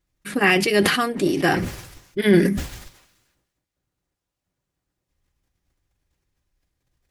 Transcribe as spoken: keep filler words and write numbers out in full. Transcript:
出来这个汤底的。嗯。